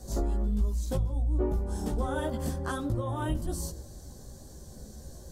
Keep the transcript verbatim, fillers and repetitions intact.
single soul. What I'm going to say